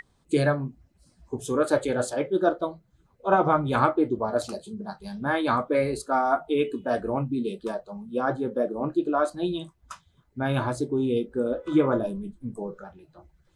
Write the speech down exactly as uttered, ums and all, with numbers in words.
चेहरा खूबसूरत सा चेहरा साइड पे करता हूँ और अब हम यहाँ पे दोबारा सिलेक्शन बनाते हैं। मैं यहाँ पे इसका एक बैकग्राउंड भी लेके आता हूँ। आज ये बैकग्राउंड की क्लास नहीं है, मैं यहाँ से कोई एक ये वाला इमेज इंपोर्ट कर लेता हूँ।